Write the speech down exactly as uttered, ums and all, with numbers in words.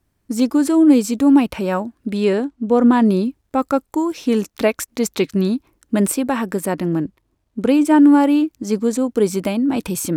जिगुजौ नैजिद' मायथाइयाव, बियो बर्मानि पाकक्कु हिल ट्रेक्त्स डिस्ट्रिक्टनि मोनसे बाहागो जादोंमोन, ब्रै जानुवारि जिगुजौ ब्रैजिदाइन मायथाइसिम।